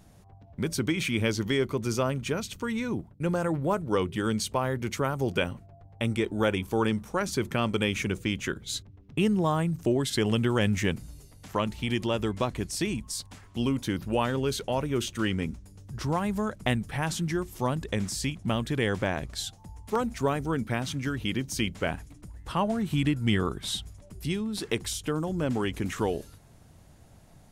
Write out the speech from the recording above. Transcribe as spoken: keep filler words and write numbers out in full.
Mitsubishi has a vehicle designed just for you, no matter what road you're inspired to travel down. And get ready for an impressive combination of features. Inline four-cylinder engine, front heated leather bucket seats, Bluetooth wireless audio streaming, driver and passenger front and seat-mounted airbags, front driver and passenger heated seat back, power heated mirrors, Fuse external memory control,